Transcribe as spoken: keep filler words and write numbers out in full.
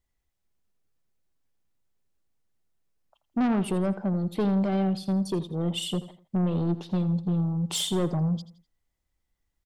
那我觉得可能最应该要先解决的是每一天嗯吃的东西。